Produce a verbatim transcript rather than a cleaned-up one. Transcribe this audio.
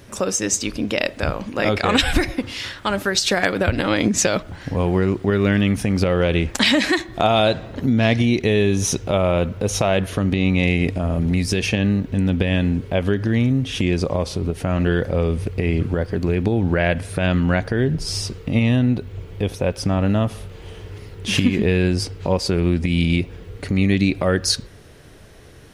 closest you can get, though, like okay. on a on a first try without knowing. So well, we're we're learning things already. uh, Maggie is uh, aside from being a uh, musician in the band Evergreen, she is also the founder of a record label, Rad Femme Records, and if that's not enough, she is also the community arts